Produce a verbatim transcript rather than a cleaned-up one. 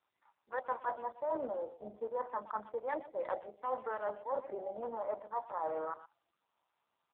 В этом отношении интересам конференции отличал бы разбор применения этого правила.